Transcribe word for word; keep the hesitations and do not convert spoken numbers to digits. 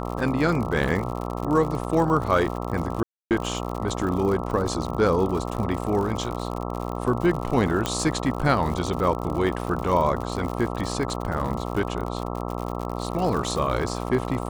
and Young Bang were of the former height, and the Greenwich Mister Lloyd Price's bell was twenty-four inches. For big pointers, sixty pounds is about the weight for dogs and fifty-six pounds bitches. Smaller size, fifty-four